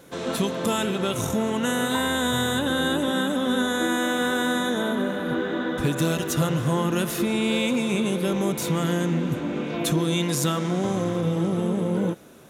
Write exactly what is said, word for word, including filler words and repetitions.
تو قلب خونه پدر تنها رفیق مطمئن تو این زمان